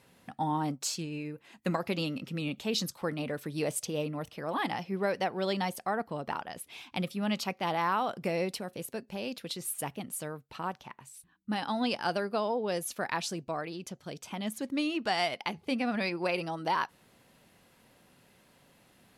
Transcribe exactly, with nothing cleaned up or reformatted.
on to the marketing and communications coordinator for U S T A North Carolina, who wrote that really nice article about us. And if you want to check that out, go to our Facebook page, which is Second Serve Podcast. My only other goal was for Ashley Barty to play tennis with me, but I think I'm going to be waiting on that.